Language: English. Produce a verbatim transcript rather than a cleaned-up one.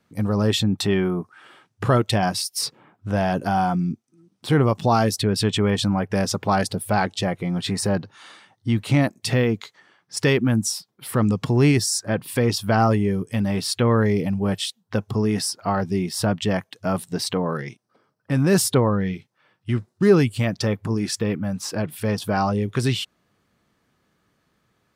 in relation to protests that um, sort of applies to a situation like this, applies to fact checking, which he said you can't take statements from the police at face value in a story in which the police are the subject of the story. In this story, you really can't take police statements at face value because a